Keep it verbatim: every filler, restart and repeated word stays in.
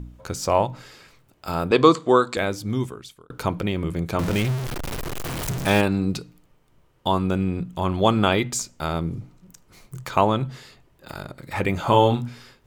Casal. Uh, they both work as movers for a company, a moving company. And on the on one night, um, Colin, uh, heading home,